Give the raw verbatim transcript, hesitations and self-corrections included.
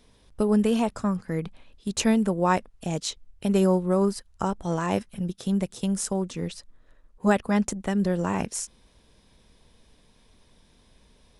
But when they had conquered, he turned the white edge, and they all rose up alive and became the king's soldiers, who had granted them their lives.